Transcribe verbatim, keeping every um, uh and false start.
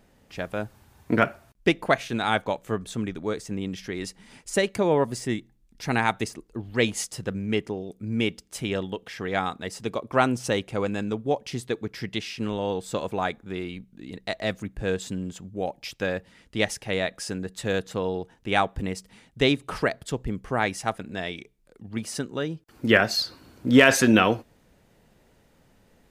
Trevor. Okay. Big question that I've got from somebody that works in the industry is Seiko are obviously trying to have this race to the middle, mid-tier luxury, aren't they? So they've got Grand Seiko, and then the watches that were traditional, sort of like the you know, every person's watch, the the S K X and the Turtle, the Alpinist. They've crept up in price, haven't they, recently? Yes. Yes and no.